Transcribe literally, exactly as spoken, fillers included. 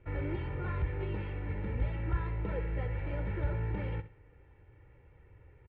Beneath my feet, make my footsteps feel so sweet.